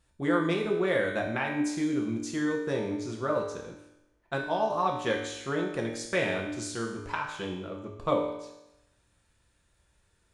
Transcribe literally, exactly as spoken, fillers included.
We are made aware that magnitude of material things is relative, and all objects shrink and expand to serve the passion of the poet.